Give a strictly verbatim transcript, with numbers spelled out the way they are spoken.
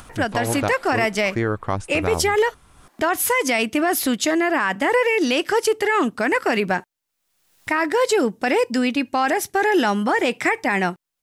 प्रदर्शित करा जाए। एबे चलो दर्शा जाइतिबा सूचनार आधार रे लेख चित्र अंकन करिबा। कागज उपरे दुईटी परस्पर लंब रेखा टाण।